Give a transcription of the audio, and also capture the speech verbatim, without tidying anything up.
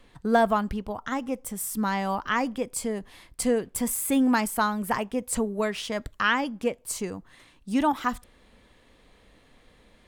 love on people. I get to smile. I get to to to sing my songs. I get to worship. I get to. You don't have to.